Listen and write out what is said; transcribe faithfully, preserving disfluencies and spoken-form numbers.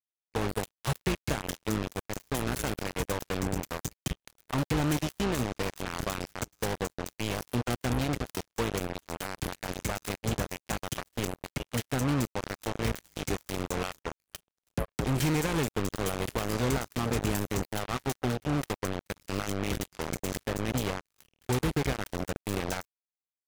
podrá afectar a millones de personas alrededor del mundo. Aunque la medicina moderna avanza todos los días en tratamientos que pueden mejorar la calidad de vida de cada paciente, el camino por recorrer sigue siendo largo. En general, el control adecuado del asma mediante el trabajo conjunto con el personal médico de enfermería puede llegar a convertir el asma